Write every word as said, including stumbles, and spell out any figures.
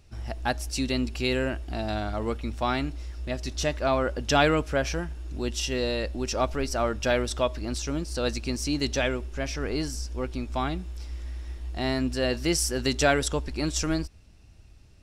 attitude indicator uh, are working fine. We have to check our gyro pressure, which uh, which operates our gyroscopic instruments. So as you can see, the gyro pressure is working fine, and uh, this uh, the gyroscopic instrument